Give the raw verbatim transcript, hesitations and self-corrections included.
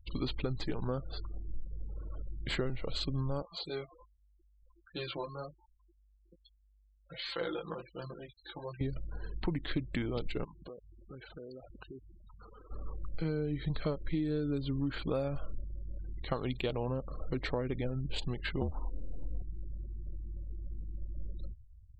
but there's plenty on there. If you're interested in that, so here's one now. I fail at knife memory, come on here. Probably could do that jump, but I fail actually. Uh, you can come up here, there's a roof there. Can't really get on it. I'll try it again just to make sure.